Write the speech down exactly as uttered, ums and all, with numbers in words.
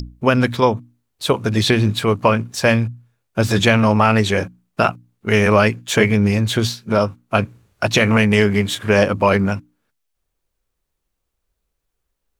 when the club took the decision to appoint Tim as the general manager, that really like triggered the interest. Well, I, I genuinely knew he was a great appointment.